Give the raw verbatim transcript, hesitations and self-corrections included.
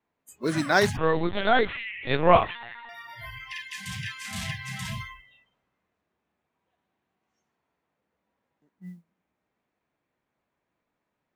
Was he nice, bro? Was he nice? It's rough.